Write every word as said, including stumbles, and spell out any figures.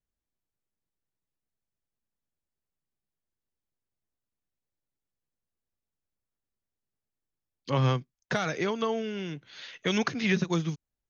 Aham. Cara, eu não. Eu nunca entendi essa coisa do